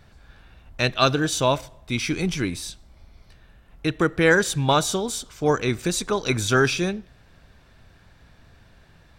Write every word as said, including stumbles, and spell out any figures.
and other soft tissue injuries. It prepares muscles for a physical exertion